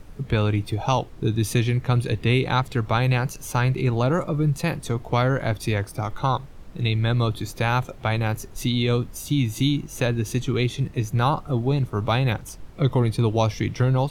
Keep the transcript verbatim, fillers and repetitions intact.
ability to help. The decision comes a day after Binance signed a letter of intent to acquire F T X dot com. In a memo to staff, Binance C E O C Z said the situation is not a win for Binance. According to the Wall Street Journal,